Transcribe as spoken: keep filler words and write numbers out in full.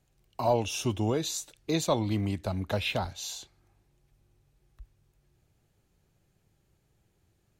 Al sud-oest és el límit amb Queixàs.